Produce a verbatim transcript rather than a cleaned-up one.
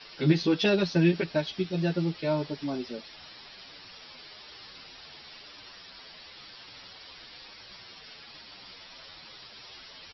कभी सोचा अगर शरीर पे टच भी कर जाता तो क्या होता तुम्हारे साथ?